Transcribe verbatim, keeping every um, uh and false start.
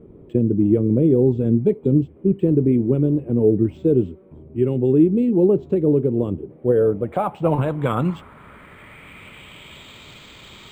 tend to be young males, and victims who tend to be women and older citizens. You don't believe me? Well, let's take a look at London, where the cops don't have guns,